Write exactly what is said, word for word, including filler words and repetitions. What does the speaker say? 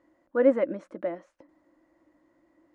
What is it, Mister Best?